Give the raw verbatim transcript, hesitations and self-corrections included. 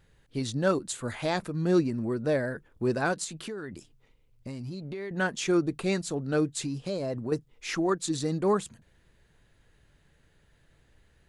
His notes for half a million were there without security, and he dared not show the canceled notes he had with Schwartz's endorsement.